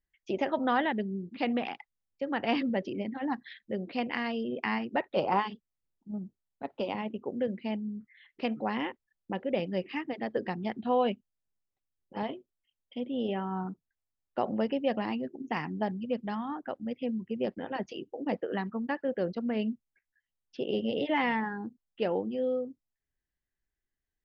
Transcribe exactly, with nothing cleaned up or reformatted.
Chị sẽ không nói là đừng khen mẹ trước mặt em, và chị sẽ nói là đừng khen ai ai bất kể ai. Ừ. Bất kể ai thì cũng đừng khen khen quá, mà cứ để người khác người ta tự cảm nhận thôi. Đấy. Thế thì ờ, cộng với cái việc là anh ấy cũng giảm dần cái việc đó, cộng với thêm một cái việc nữa là chị cũng phải tự làm công tác tư tưởng cho mình. Chị nghĩ là kiểu như